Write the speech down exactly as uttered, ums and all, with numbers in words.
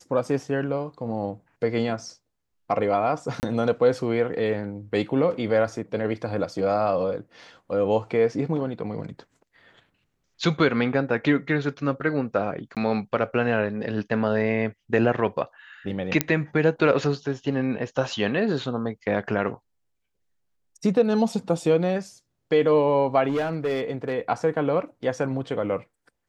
por así decirlo, como pequeñas arribadas en donde puedes subir en vehículo y ver así, tener vistas de la ciudad o, del- o de bosques. Y es muy bonito, muy bonito. Súper, me encanta. Quiero, quiero hacerte una pregunta y como para planear en, el tema de, de la ropa. Dime, ¿Qué dime. temperatura? O sea, ¿ustedes tienen estaciones? Eso no me queda claro. Sí tenemos estaciones, pero varían de entre hacer calor y hacer mucho calor.